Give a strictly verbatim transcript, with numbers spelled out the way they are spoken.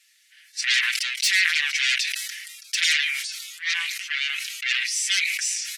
So you have to do two hundred times one point oh six.